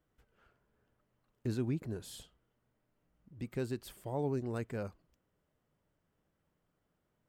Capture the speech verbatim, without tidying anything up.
is a weakness, because it's following like a